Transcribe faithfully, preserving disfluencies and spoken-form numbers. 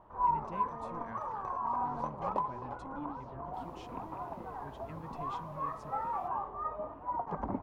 and a day or two after, he was invited by them to eat a barbecued shop, which invitation he accepted.